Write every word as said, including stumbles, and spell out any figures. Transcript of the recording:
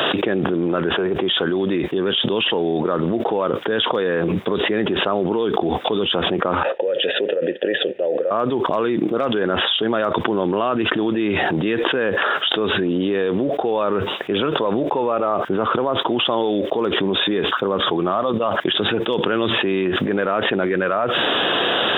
Vikend na desetke tisuća ljudi je već došlo u grad Vukovar. Teško je procijeniti samu brojku hodočasnika koja će sutra biti prisutna u gradu, ali raduje nas što ima jako puno mladih ljudi, djece, što je Vukovar i žrtva Vukovara za Hrvatsku ušla u kolektivnu svijest hrvatskog naroda i što se to prenosi s generacije na generaciju.